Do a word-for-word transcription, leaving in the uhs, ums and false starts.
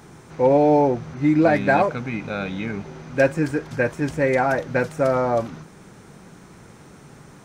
Oh, he lagged yeah, out? That could be uh, you. That's his, that's his A I. That's, um...